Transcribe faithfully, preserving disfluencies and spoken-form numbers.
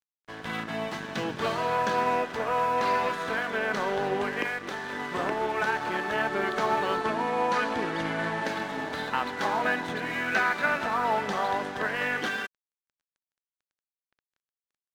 Blow, blow, Seminole wind, blow like you're never gonna blow again. I'm calling to you like a long lost friend.